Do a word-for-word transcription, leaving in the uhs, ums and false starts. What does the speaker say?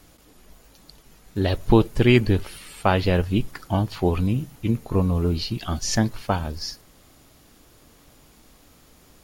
Les poteries de Fagervik ont fourni une chronologie en cinq phases.